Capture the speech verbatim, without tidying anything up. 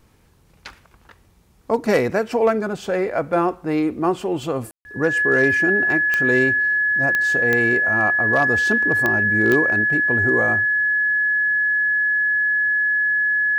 Okay, that's all I'm going to say about the muscles of respiration. Actually, that's a, uh, a rather simplified view, and people who are